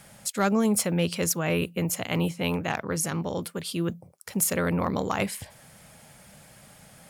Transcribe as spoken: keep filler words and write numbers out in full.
struggling to make his way into anything that resembled what he would consider a normal life.